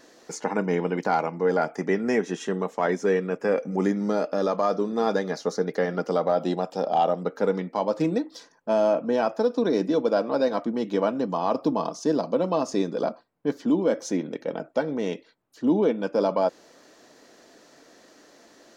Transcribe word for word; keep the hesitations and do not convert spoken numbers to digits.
ස්ටහන මේ වන විට ආරම්භ වෙලා තිබෙන්නේ විශේෂයෙන්ම ෆයිසර් එන්නත මුලින්ම ලබා දුන්නා. දැන් ඇස්ට්‍රාසෙනිකා එන්නත ලබා දීමත් ආරම්භ කරමින් පවතින්නේ. මේ අතරතුරේදී ඔබ දන්නවා දැන් අපි මේ ගෙවන්නේ මාර්තු මාසයේ ලබන මාසයේ ඉඳලා මේ ෆ්ලූ වැක්සින් එක නැත්තම් මේ ෆ්ලූ එන්නත ලබා